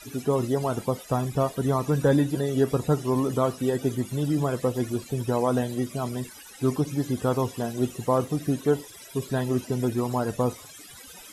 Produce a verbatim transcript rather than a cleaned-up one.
चुका और ये हमारे पास टाइम था। और यहाँ पे इंटेलिजेंस ने ये परफेक्ट रोल अदा किया कि जितनी भी हमारे पास एग्जिस्टिंग जावा लैंग्वेज से हमने जो कुछ भी सीखा था उस लैंग्वेज के पावरफुल फीचर्स उस लैंग्वेज के अंदर जो हमारे पास